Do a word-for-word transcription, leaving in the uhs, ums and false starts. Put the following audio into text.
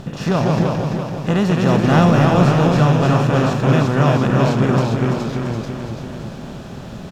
Job. It is a job now, and it wasn't a job when I first came in Rome, it was